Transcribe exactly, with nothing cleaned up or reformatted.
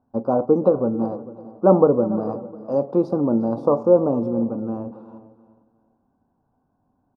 है, कारपेंटर बनना है, प्लम्बर बनना है, इलेक्ट्रीशियन बनना है, सॉफ्टवेयर मैनेजमेंट बनना है,